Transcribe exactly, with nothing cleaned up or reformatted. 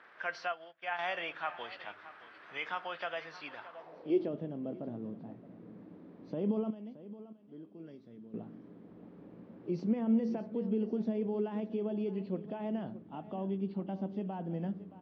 खटसा वो क्या है, रेखा कोष्ठक। रेखा कोष्ठक ऐसे सीधा, ये चौथे नंबर पर हल होता है। सही बोला मैंने? सही बोला मैंने? बिल्कुल नहीं सही बोला। इसमें हमने सब कुछ बिल्कुल सही बोला है, केवल ये जो छोटका है ना, आप कहोगे कि छोटा सबसे बाद में ना,